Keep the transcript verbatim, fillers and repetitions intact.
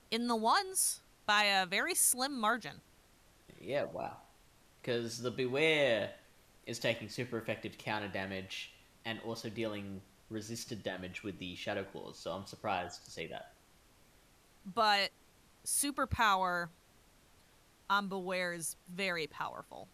in the ones by a very slim margin. Yeah, wow. Because the Bewear is taking super effective counter damage and also dealing resisted damage with the Shadow Claws, so I'm surprised to see that. But superpower on Bewear is very powerful.